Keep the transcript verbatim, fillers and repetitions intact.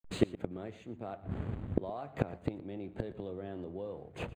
information, but like I think many people around the world,